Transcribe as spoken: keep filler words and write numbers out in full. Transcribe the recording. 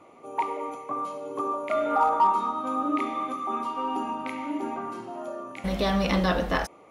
And again, we end up with that